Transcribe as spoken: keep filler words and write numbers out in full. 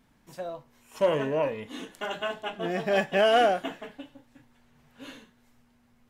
Tell. Sorry,